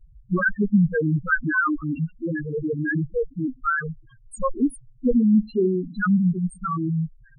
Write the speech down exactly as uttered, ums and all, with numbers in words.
What I can tell you right now on F B I Radio ninety-four point five, so it's getting to jump into some